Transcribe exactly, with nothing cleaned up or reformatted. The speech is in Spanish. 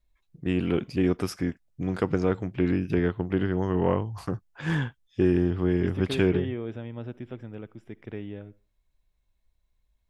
Y, lo- y hay otros que nunca pensaba cumplir y llegué a cumplir y fue como, wow. Eh, ¿Y fue, usted fue cree que le chévere. dio esa misma satisfacción de la que usted creía?